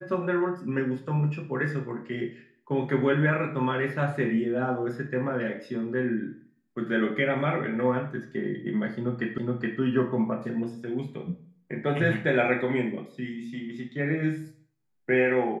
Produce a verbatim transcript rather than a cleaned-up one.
Thunderbolts me gustó mucho por eso, porque como que vuelve a retomar esa seriedad o ese tema de acción del, pues de lo que era Marvel, ¿no? Antes, que imagino que, que tú y yo compartimos ese gusto. Entonces te la recomiendo. Si, si, si quieres ver o